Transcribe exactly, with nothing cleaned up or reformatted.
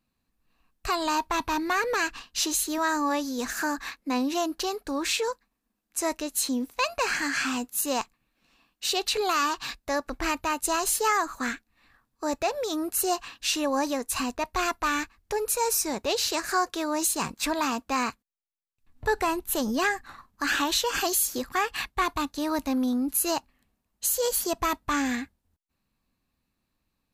看来爸爸妈妈是希望我以后能认真读书，做个勤奋的好孩子，说出来都不怕大家笑话。我的名字是我有才的爸爸蹲厕所的时候给我想出来的。不管怎样，我还是很喜欢爸爸给我的名字。谢谢爸爸。